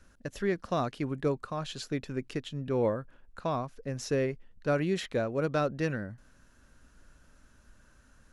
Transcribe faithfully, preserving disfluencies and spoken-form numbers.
At three o'clock he would go cautiously to the kitchen door, cough, and say, "Daryushka, what about dinner?"